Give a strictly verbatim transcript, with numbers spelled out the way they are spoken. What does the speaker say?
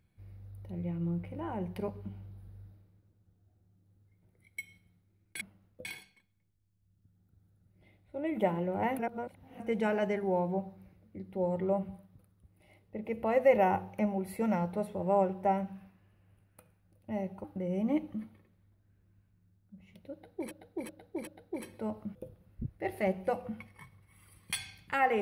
Tagliamo anche l'altro. Solo il giallo, eh? La parte gialla dell'uovo, il tuorlo, perché poi verrà emulsionato a sua volta. Ecco, bene. È uscito tutto, tutto, tutto, tutto. Perfetto. Ale.